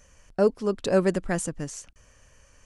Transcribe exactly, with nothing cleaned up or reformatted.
Oak looked over the precipice.